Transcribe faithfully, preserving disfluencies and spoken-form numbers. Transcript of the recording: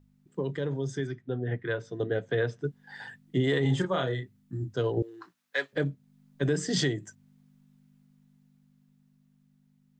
Eu quero vocês aqui na minha recreação, na minha festa. E a gente vai. Então, é, é, é desse jeito.